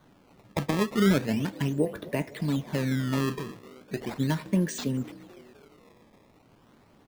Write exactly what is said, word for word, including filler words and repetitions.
About eleven, I walked back to my home in Noble, but nothing seemed